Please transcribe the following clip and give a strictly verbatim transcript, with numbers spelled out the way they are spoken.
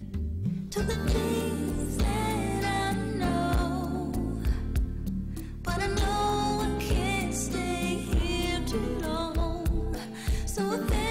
to the things that I know, but I know I can't stay here too long. So if